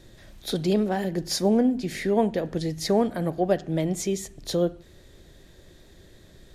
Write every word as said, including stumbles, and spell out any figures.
Zudem war er gezwungen, die Führung der Opposition an Robert Menzies zurückzunehmen.